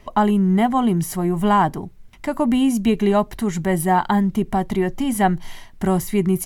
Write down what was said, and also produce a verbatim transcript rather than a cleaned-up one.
ali ne volim svoju vladu. Kako bi izbjegli optužbe za antipatriotizam, prosvjednici